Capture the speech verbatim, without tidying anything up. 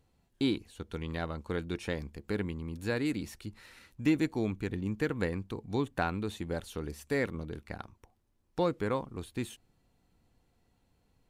e, sottolineava ancora il docente, per minimizzare i rischi, deve compiere l'intervento voltandosi verso l'esterno del campo. Poi però lo stesso